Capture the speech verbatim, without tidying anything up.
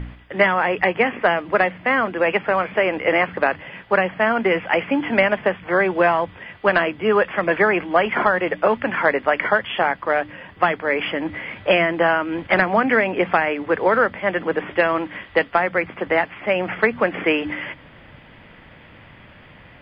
Now, I, I guess um, what I found, I guess I want to say and, and ask about, what I found is I seem to manifest very well when I do it from a very lighthearted, open-hearted, like heart chakra vibration. And um, and I'm wondering if I would order a pendant with a stone that vibrates to that same frequency.